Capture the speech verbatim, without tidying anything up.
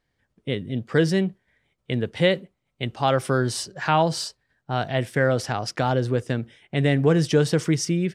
in, in prison, in the pit, in Potiphar's house, uh, at Pharaoh's house. God is with him. And then what does Joseph receive?